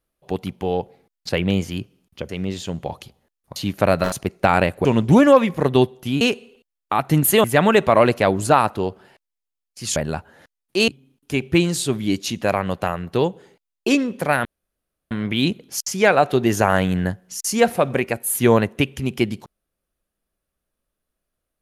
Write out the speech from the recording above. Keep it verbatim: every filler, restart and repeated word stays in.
tipo sei mesi, cioè sei mesi sono pochi, si farà da aspettare. Sono due nuovi prodotti e attenzione, usiamo le parole che ha usato, si spella, e che penso vi ecciteranno tanto. Entrambi, sia lato design sia fabbricazione, tecniche di